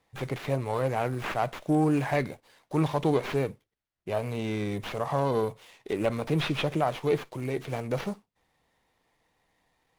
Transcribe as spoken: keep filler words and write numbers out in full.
ذاكر فيها المواد، عدد الساعات، كل حاجة، كل خطوة بحساب. يعني بصراحة لما تمشي بشكل عشوائي في الكلية في الهندسة